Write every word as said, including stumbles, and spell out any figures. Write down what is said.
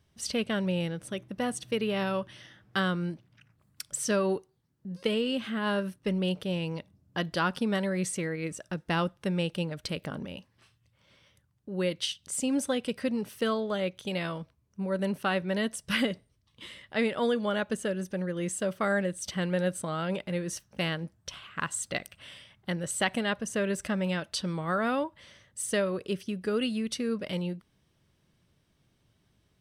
Take on Me, and it's like the best video. Um, so they have been making a documentary series about the making of Take on Me, which seems like it couldn't fill like, you know, more than five minutes, but I mean, only one episode has been released so far and it's ten minutes long, and it was fantastic. And the second episode is coming out tomorrow. So if you go to YouTube and you